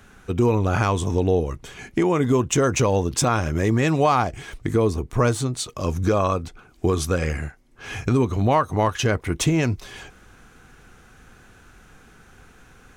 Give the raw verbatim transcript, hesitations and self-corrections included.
dwell in the house of the Lord. You want to go to church all the time. Amen. Why? Because the presence of God was there. In the book of Mark, Mark chapter ten,